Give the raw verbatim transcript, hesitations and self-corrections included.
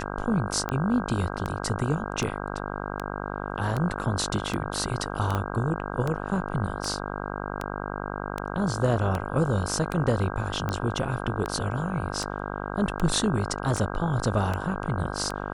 points immediately to the object, and constitutes it our good or happiness. As there are other secondary passions which afterwards arise, and pursue it as a part of our happiness,